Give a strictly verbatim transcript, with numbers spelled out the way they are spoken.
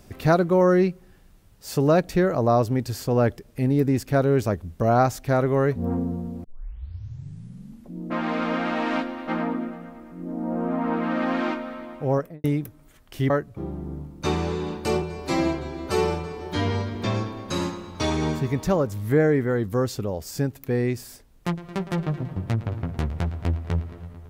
The category select here allows me to select any of these categories, like brass category. Or any key part. So you can tell it's very, very versatile. Synth bass.